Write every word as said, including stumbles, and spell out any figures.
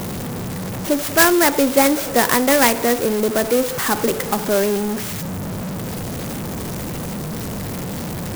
His firm represents the underwriters in Liberty's public offerings.